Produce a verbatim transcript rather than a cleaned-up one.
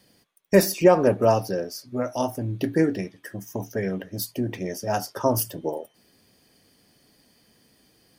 His younger brothers were often deputed to fulfill his duties as constable.